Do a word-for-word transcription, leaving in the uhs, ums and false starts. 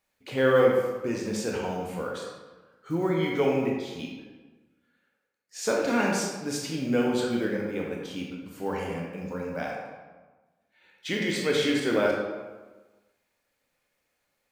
care of business at home first. Who are you going to keep? Sometimes this team knows who they're going to be able to keep beforehand and bring back. Juju Smith-Schuster last